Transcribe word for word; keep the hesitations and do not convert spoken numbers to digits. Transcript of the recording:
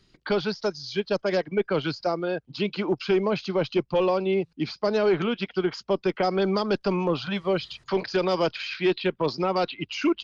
korzystać z życia tak, jak my korzystamy. Dzięki uprzejmości właśnie Polonii i wspaniałych ludzi, których spotykamy, mamy tą możliwość funkcjonować w świecie, poznawać i czuć